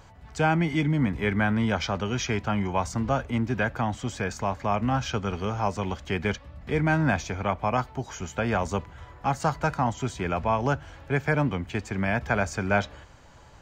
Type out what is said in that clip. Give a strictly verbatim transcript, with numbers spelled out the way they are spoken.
Cəmi iyirmi min erməninin yaşadığı şeytan yuvasında indi də konstitusiya islahatlarına şıdırğı hazırlıq gedir. Erməni nəşri Hraparak bu xüsusda yazıb. Artsaqda konstitusiya ilə bağlı referendum keçirməyə tələsirlər.